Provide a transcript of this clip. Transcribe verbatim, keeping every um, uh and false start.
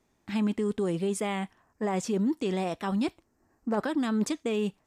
hai mươi tư tuổi gây ra là chiếm tỷ lệ cao nhất. Vào các năm trước đây,